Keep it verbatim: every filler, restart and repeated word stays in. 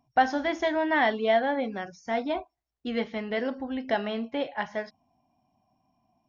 Pasó de ser una aliada de Narsaya y defenderlo públicamente a ser